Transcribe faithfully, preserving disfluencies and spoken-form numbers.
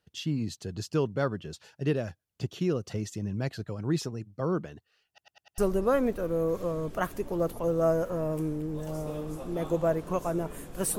cheese to distilled beverages. I did a tequila tasting in Mexico and recently bourbon.